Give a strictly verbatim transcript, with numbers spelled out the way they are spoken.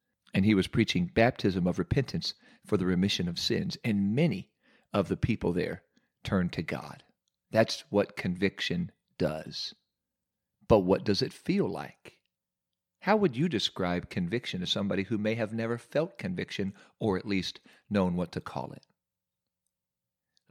And he was preaching baptism of repentance for the remission of sins. And many of the people there turned to God. That's what conviction does. But what does it feel like? How would you describe conviction to somebody who may have never felt conviction or at least known what to call it?